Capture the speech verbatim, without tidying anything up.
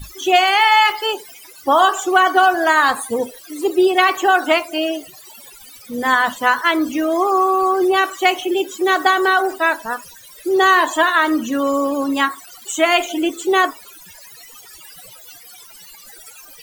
Ciechy poszła do lasu zbierać orzechy. Nasza Andziunia, prześliczna dama uchacha. Nasza Andziunia, prześliczna